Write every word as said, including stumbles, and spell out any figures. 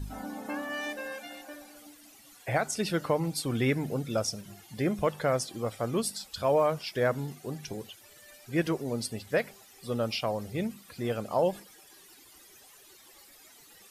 Herzlich willkommen zu Leben und Lassen, dem Podcast über Verlust, Trauer, Sterben und Tod. Wir ducken uns nicht weg, sondern schauen hin, klären auf